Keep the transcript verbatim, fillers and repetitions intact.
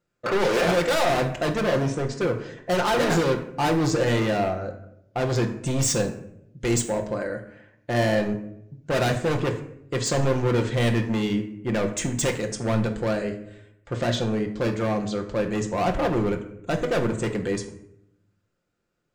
Cool, yeah. I'm like, oh, I, I did all these things too. And I yeah. was a, I was a, uh, I was a decent baseball player, and but I think if if someone would have handed me, you know, two tickets, one to play professionally, play drums or play baseball, I probably would have. I think I would have taken baseball.